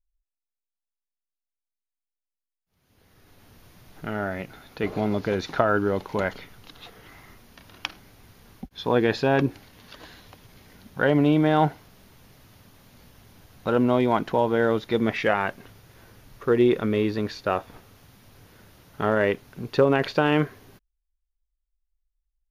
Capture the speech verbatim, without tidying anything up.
Alright, take one look at his card real quick. So like I said, write him an email, let him know you want twelve arrows, give him a shot. Pretty amazing stuff. Alright, until next time.